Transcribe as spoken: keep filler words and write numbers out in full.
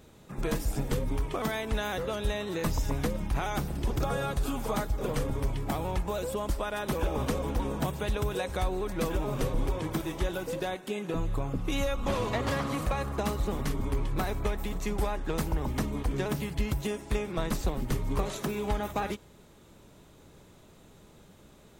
But right now, I don't learn lesson. Ha, put on your two factor. I want boys, one parallel. One fellow like a wood low. People they jealous to that kingdom come. Yeah, boy. Energy five thousand. My body to what don't know. Tell the D J play my song. Cause we wanna party.